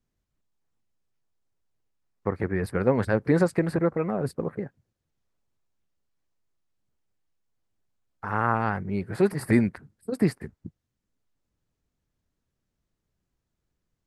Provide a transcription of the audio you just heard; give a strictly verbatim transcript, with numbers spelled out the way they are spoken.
¿Por qué pides perdón? O sea, ¿piensas que no sirve para nada la psicología? Ah, amigo, eso es distinto. Eso es distinto.